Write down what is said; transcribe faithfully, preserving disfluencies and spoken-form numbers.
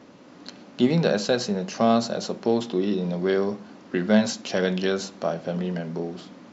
giving the assets in a trust as opposed to it in a will prevents challenges by family members